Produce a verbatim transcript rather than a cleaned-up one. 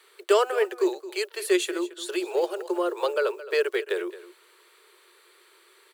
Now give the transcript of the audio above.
ఈ టోర్నమెంట్ కు కీర్తిశేషులు శ్రీ మోహన్ కుమార్ మంగళం పేరు పెట్టారు.